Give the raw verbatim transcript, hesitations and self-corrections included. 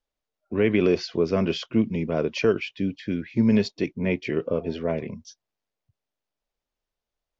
Rabelais was under scrutiny by the Church due to humanistic nature of his writings.